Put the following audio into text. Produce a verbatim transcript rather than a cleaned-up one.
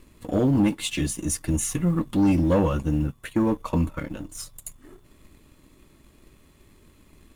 for all mixtures is considerably lower than the pure components.